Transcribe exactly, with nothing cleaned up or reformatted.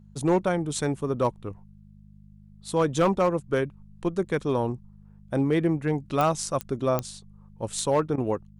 There's no time to send for the doctor. So I jumped out of bed, put the kettle on, and made him drink glass after glass of salt and water.